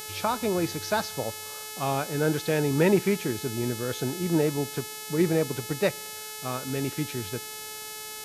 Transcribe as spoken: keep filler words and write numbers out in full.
shockingly successful uh, in understanding many features of the universe, and even able to, we're even able to predict uh, many features that